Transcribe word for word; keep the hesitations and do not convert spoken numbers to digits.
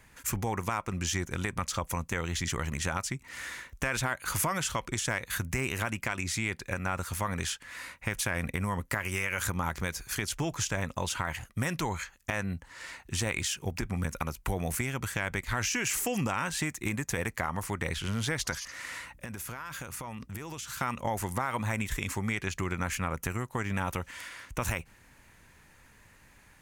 verboden wapenbezit en lidmaatschap van een terroristische organisatie. Tijdens haar gevangenschap is zij gederadicaliseerd en na de gevangenis heeft zij een enorme carrière gemaakt met Frits Bolkestein als haar mentor. En zij is op dit moment aan het promoveren, begrijp ik. Haar zus Fonda zit in de Tweede Kamer voor D zesenzestig. En de vragen van Wilders gaan over waarom hij niet geïnformeerd is door de Nationale Terreurcoördinator, dat hij